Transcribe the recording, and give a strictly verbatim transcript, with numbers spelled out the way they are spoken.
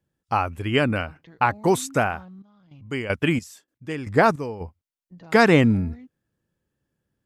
Adriana Acosta, Beatriz Delgado, Karen